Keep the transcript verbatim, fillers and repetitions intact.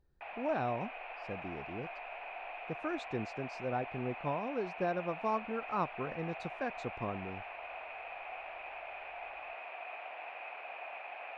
Well, said the idiot, the first instance that I can recall is that of a Wagner opera and its effects upon me.